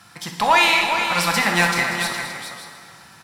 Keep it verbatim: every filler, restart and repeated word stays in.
Такие тои разводили они ответы.